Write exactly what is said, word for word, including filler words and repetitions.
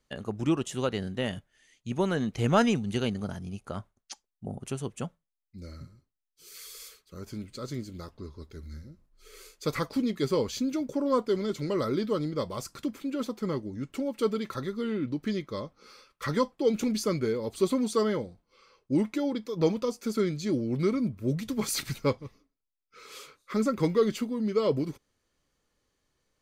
그 무료로 취소가 되는데 이번에는 대만이 문제가 있는 건 아니니까 뭐 어쩔 수 없죠. 네. 자, 하여튼 좀 짜증이 좀 났고요. 그것 때문에. 자, 다쿠님께서 신종 코로나 때문에 정말 난리도 아닙니다. 마스크도 품절 사태 나고 유통업자들이 가격을 높이니까 가격도 엄청 비싼데 없어서 못 사네요. 올겨울이 따, 너무 따뜻해서인지 오늘은 모기도 봤습니다. 항상 건강이 최고입니다. 모두